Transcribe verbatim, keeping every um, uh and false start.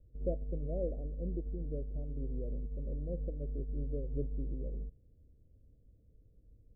steps involved, and in between there can be rearrangements. In most of the cases there would be rearrangements.